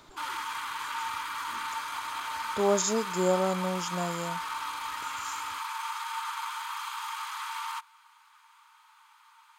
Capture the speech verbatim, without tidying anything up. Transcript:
тоже дело нужное.